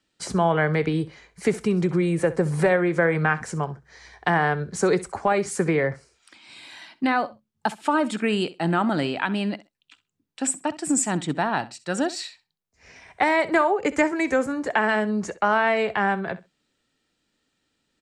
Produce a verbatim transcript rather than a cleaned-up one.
smaller, maybe fifteen degrees at the very, very maximum. Um, so it's quite severe. Now, a five degree anomaly, I mean, does, that doesn't sound too bad, does it? Uh, no, it definitely doesn't. And I am a